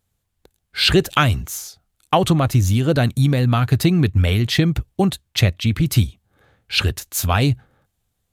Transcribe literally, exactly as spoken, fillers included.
Schritt eins. Automatisiere dein E-Mail-Marketing mit Mailchimp und ChatGPT. Schritt zwei.